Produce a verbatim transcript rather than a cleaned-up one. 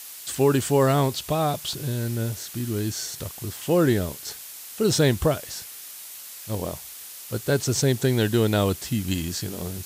forty-four ounce pops, and uh, Speedway's stuck with forty ounce for the same price. Oh well. But that's the same thing they're doing now with T Vs, you know.